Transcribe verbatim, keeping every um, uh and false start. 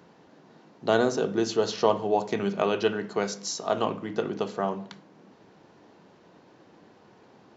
diners at Bliss Restaurant who walk in with allergen requests are not greeted with a frown